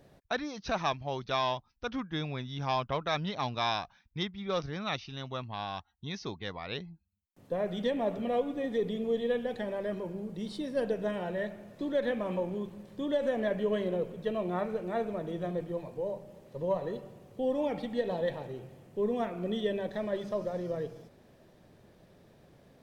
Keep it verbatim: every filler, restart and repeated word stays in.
အဲ့ဒီအချက်ဟာမဟုတ်ကြောင်းတထုတွင်ဝင်ကြီးဟောင်းဒေါက်တာမြင့်အောင်ကနေပြည်တော်သတင်းစာရှင်းလင်းပွဲမှာညှင်းဆိုခဲ့ပါတယ်ဒါဒီထဲမှာသမ္မတဦးသိန်းစိန်ဒီငွေတွေလည်းလက်ခံတာလည်းမဟုတ်ဘူးဒီရှစ်ဆယ့်တစ်သန်းကလည်းသူ့လက်ထက်မှာမဟုတ်ဘူးသူ့လက်ထက်မှာပြောရင်တော့ကျွန်တော်၅၅သမ၄သန်းပဲပြောမှာပေါ့သဘောကလေကိုတုံးကဖြစ်ပြလာတဲ့ဟာတွေကိုတုံးကမဏိရဏခမ်းမကြီးစောက်တာတွေပါလေ